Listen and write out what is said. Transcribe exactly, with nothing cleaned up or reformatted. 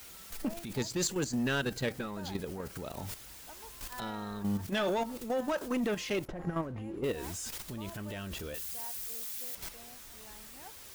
because this was not a technology that worked well. Um, no, well, well, what window shade technology is, when you come down to it?